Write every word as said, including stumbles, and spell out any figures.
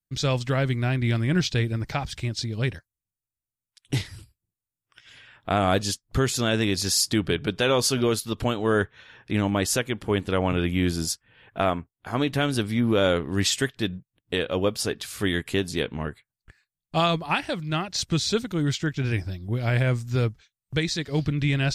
themselves driving ninety on the interstate, and the cops can't see you later. Uh, I just personally, I think it's just stupid. But that also goes to the point where, you know, my second point that I wanted to use is, um, how many times have you uh, restricted a website for your kids yet, Mark? Um, I have not specifically restricted anything. I have the basic Open D N S